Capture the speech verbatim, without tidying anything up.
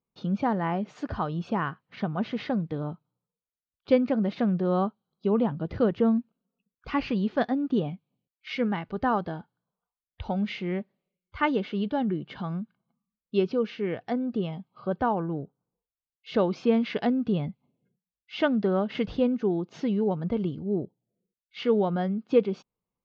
停下来思考一下什么是圣德。真正的圣德有两个特征，它是一份恩典，是买不到的，同时它也是一段旅程，也就是恩典和道路。首先是恩典，圣德是天主赐予我们的礼物，是我们借着